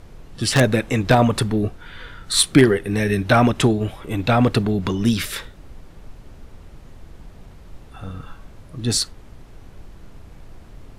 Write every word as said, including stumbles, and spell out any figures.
Just had that indomitable spirit and that indomitable, indomitable belief. Uh, I'm just